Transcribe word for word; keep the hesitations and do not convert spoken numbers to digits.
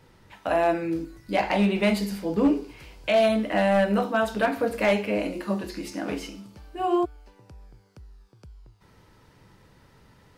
um, ja, aan jullie wensen te voldoen. En uh, nogmaals bedankt voor het kijken en ik hoop dat ik jullie snel weer zie. Doei!